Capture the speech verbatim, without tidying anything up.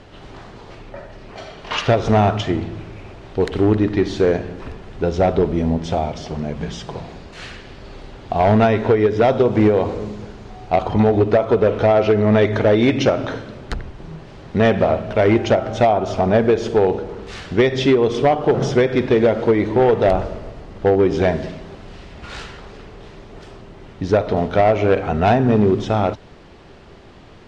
Šta znači potruditi se da zadobijemo Carstvo nebesko? A onaj koji je zadobio, ako mogu tako da kažem, onaj krajičak neba, krajičak Carstva nebeskog, veći je od svakog svetitelja koji hoda po ovoj zemlji. I zato on kaže, a najmeni u carstvu